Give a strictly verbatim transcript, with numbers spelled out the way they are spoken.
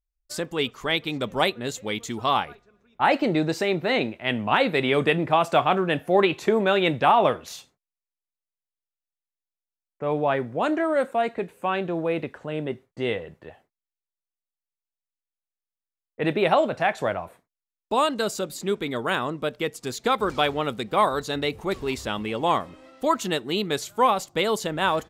simply cranking the brightness way too high. I can do the same thing, and my video didn't cost one hundred forty-two million dollars. Though I wonder if I could find a way to claim it did. It'd be a hell of a tax write-off. Bond does some snooping around, but gets discovered by one of the guards and they quickly sound the alarm. Fortunately, Miss Frost bails him out